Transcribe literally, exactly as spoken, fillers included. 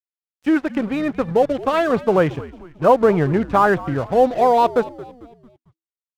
Choose the convenience of mobile tire installation. They'll bring your new tires to your home or office